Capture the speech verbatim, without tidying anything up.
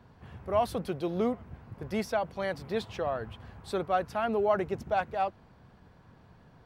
but also to dilute the desal plant's discharge so that by the time the water gets back out